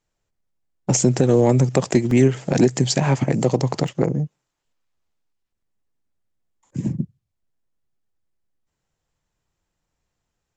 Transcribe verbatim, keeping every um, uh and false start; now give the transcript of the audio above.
اصل انت لو عندك ضغط كبير فقللت مساحة فهيتضغط اكتر، فاهم؟